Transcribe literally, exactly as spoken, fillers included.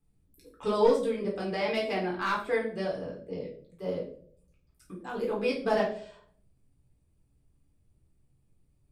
closed during the pandemic and after the the, the a little bit, but uh,